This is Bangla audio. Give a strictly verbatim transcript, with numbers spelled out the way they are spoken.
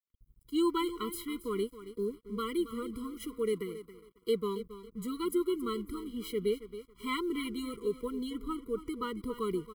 কিউবায় আছড়ে পড়ে ও বাড়িঘর ধ্বংস করে দেয় এবং যোগাযোগের মাধ্যম হিসেবে হ্যাম রেডিওর ওপর নির্ভর করতে বাধ্য করে।